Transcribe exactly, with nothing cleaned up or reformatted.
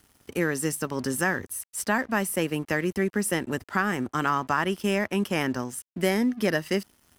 irresistible desserts. Start by saving thirty-three percent with Prime on all body care and candles. Then get a fifty